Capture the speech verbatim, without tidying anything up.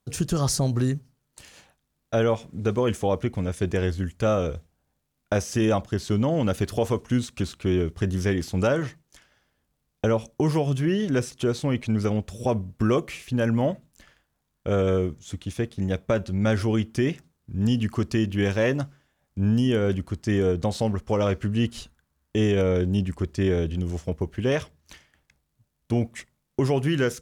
future assemblée? Alors, d'abord, il faut rappeler qu'on a fait des résultats euh, assez impressionnants. On a fait trois fois plus que ce que prédisaient les sondages. Alors, aujourd'hui, la situation est que nous avons trois blocs, finalement, euh, ce qui fait qu'il n'y a pas de majorité, ni du côté du R N, ni euh, du côté euh, d'Ensemble pour la République, et euh, ni du côté euh, du Nouveau Front Populaire. Donc, aujourd'hui, la